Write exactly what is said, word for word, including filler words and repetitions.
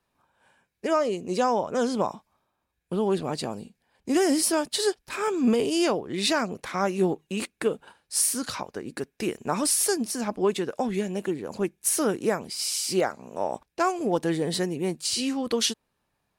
林芳仪，你教我那个是什么？我说我为什么要教你？你的意思啊，就是他没有让他有一个思考的一个点，然后甚至他不会觉得哦，原来那个人会这样想哦。当我的人生里面几乎都是